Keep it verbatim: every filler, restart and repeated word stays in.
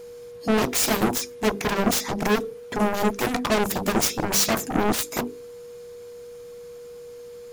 In exchange, the girls agreed to maintain confidence in sophomore step.